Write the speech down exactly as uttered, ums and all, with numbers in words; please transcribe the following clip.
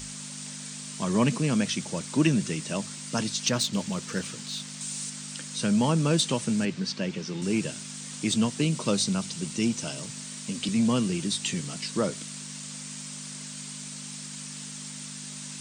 Ironically, I'm actually quite good in the detail, but it's just not my preference. So my most often made mistake as a leader is not being close enough to the detail and giving my leaders too much rope.